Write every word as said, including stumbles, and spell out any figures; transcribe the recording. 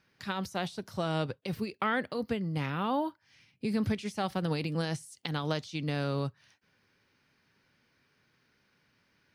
com slash the club. If we aren't open now, you can put yourself on the waiting list and I'll let you know